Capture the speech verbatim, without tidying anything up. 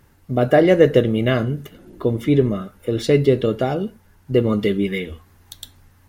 Batalla determinant, confirma el setge total de Montevideo.